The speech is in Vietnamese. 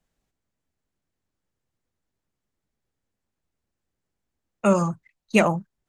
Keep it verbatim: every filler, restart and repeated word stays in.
ờ Kiểu